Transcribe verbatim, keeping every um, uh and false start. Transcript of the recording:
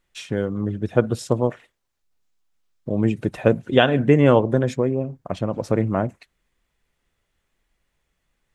مش مش بتحب السفر، ومش بتحب يعني الدنيا واخدنا شوية عشان ابقى صريح معاك.